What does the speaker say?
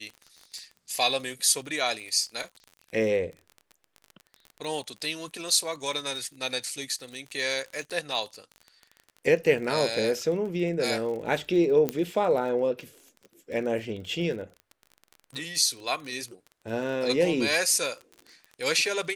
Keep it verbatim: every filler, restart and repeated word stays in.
fala meio que sobre aliens, né? É. Pronto, tem uma que lançou agora na, na Netflix também, que é Eternauta. Eternauta? É, essa eu não vi ainda é, não. Acho que eu ouvi falar, é uma que é na Argentina. Isso, lá mesmo. Ah, ela e aí? começa... Eu achei ela bem